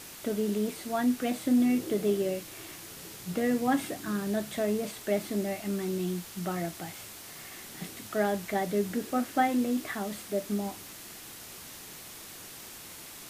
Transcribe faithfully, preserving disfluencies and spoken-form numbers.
to release one prisoner to the year. There was a notorious prisoner, a man named Barabbas. As the crowd gathered before Pilate's house that mo